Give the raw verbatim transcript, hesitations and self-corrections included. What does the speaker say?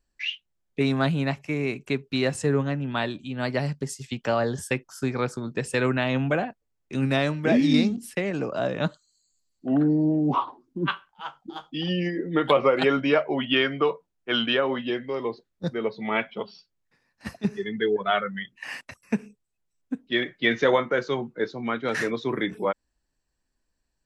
¿Te imaginas que, que pidas ser un animal y no hayas especificado el sexo y resulte ser una hembra? Una hembra y en celo, además. Uh, y me pasaría el día huyendo, el día huyendo de los, de los machos. Quieren devorarme. ¿Quién, quién se aguanta esos, esos machos haciendo sus rituales?